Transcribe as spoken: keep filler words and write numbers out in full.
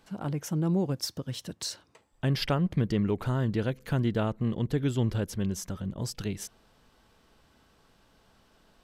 Alexander Moritz berichtet. Ein Stand mit dem lokalen Direktkandidaten und der Gesundheitsministerin aus Dresden.